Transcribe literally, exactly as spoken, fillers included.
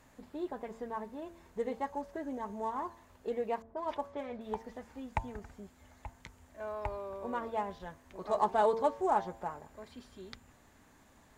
Cette fille, quand elle se mariait, devait faire construire une armoire et le garçon apportait un lit. Est-ce que ça se fait ici aussi? euh... Au mariage. Autre... Enfin, autrefois, je parle. Oh, si, si.